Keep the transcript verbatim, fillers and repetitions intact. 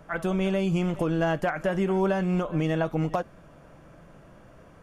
رجعتم إليهم قل لا تعتذروا لن نؤمن لكم قد